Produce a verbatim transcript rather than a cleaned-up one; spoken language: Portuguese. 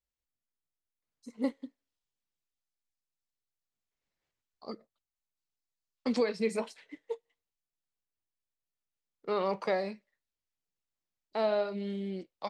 Pois, exato. Ah, ok. Ahm,